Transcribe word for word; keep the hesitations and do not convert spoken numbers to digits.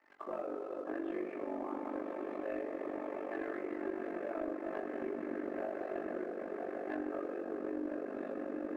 Close as usual on Christmas Day, and a reason to go and keep your best and voted the windows.